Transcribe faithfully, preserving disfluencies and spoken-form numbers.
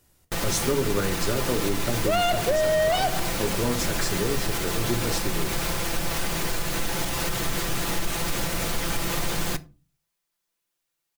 Es troba urbanitzat al voltant d'un pati central, al qual s'accedeix a través d'un vestíbul.